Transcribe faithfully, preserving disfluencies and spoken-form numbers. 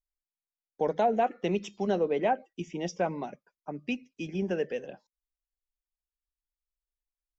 Portal d'arc de mig punt adovellat i finestra amb marc, ampit i llinda de pedra.